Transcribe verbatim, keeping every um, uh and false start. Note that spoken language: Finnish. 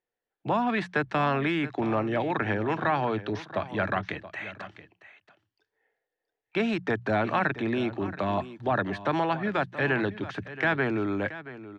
Vahvistetaan liikunnan ja urheilun rahoitusta ja rakenteita. Kehitetään arkiliikuntaa varmistamalla hyvät edellytykset kävelylle,